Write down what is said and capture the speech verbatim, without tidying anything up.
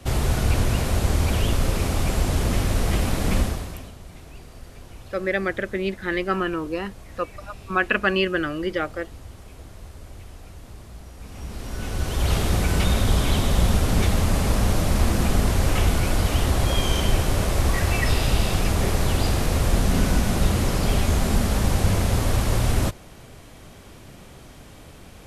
तो मेरा मटर पनीर खाने का मन हो गया, तो मटर पनीर बनाऊंगी जाकर।